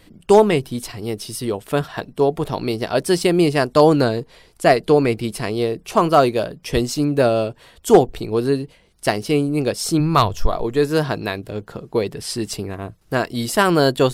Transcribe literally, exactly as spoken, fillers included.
多媒体产业其实有分很多不同面向，而这些面向都能在多媒体产业创造一个全新的作品，或者是展现那个新貌出来，我觉得这是很难得可贵的事情啊。那以上呢就